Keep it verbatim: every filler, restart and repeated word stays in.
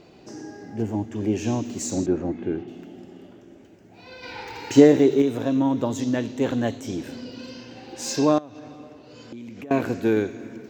devant tous les gens qui sont devant eux. Pierre est vraiment dans une alternative. Soit il garde